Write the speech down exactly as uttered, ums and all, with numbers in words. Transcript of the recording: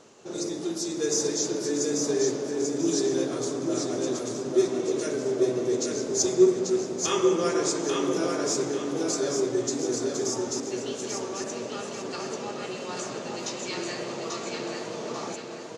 Instituțiile să studieze, să discuțiile asupra acestui subiect pe care vorbim de ce. Sigur, am onoarea și demnitatea să pot să iau o decizie în acest sens. Decizia o luați în clarificare oamenii oaspeți de decizia